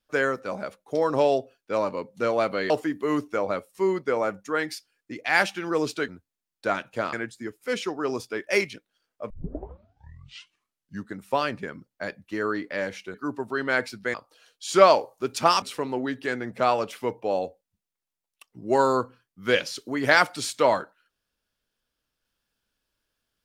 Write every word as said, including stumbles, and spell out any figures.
there. They'll have cornhole. They'll have a they'll have a healthy booth. They'll have food. They'll have drinks. The Ashton Real Estate dot com. And it's the official real estate agent of. You can find him at Gary Ashton, group of RE/MAX Advanced. So the tops from the weekend in college football were this. We have to start